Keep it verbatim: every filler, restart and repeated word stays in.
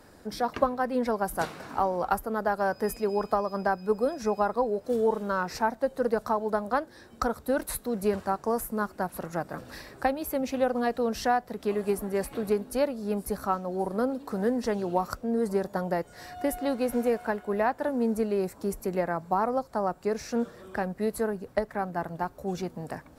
Шақпанға дейін жалғасады. Ал Астанадағы Тесли орталығында бүгін жоғарғы оқу орнына шартты түрде қабылданған қырық төрт студент ақылы сынақ тапсырып жатыр. Комиссия мүшелерінің айтуынша, тіркелу кезінде студенттер емтихан орнын, күнін және уақытын өздері таңдайды. Тестілеу кезінде калькулятор, Менделеев кестелері барлық талапкер үшін компьютер экрандарында қолжетімді.